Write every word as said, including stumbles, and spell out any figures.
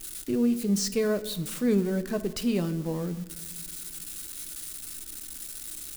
Maybe we can scare up some fruit or a cup of tea on board.